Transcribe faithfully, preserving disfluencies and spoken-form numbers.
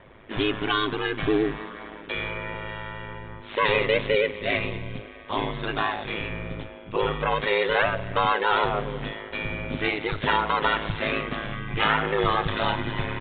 d'y prendre goût. C'est décidé, on se marie pour trouver le bonheur. C'est dire ça va marcher, car nous en sommes